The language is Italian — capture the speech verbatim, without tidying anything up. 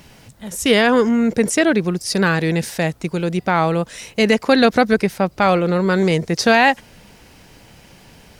Eh sì, è un pensiero rivoluzionario in effetti quello di Paolo, ed è quello proprio che fa Paolo normalmente, cioè